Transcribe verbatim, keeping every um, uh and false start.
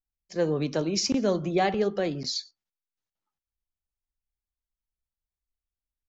Il·lustrador vitalici del diari El País.